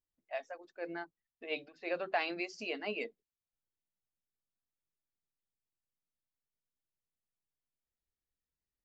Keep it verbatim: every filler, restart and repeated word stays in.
ऐसा कुछ करना, तो एक दूसरे का तो टाइम वेस्ट ही है ना ये।